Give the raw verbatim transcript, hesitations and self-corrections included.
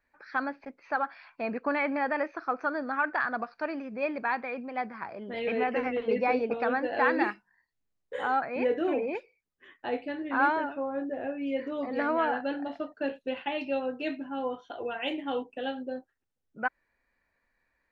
خمس ست سبع، يعني بيكون عيد ميلادها لسه خلصان النهارده، انا بختار الهديه اللي بعد عيد ميلادها، ال- عيد ايوه I can ميلادها اللي relate جاي اللي للحوار كمان ده سنه. قوي. اه ايه يا بتقولي دوب. ايه؟ I can relate اه الحوار ده قوي، يا دوب اللي يعني على هو بال ما افكر في حاجة واجيبها وأخ- واعينها والكلام ده.